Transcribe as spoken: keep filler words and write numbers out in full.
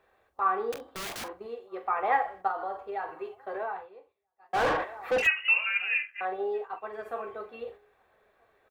पाणी अगदी या पाण्याबाबत हे अगदी खरं आहे. कारण आणि आपण जसं म्हणतो की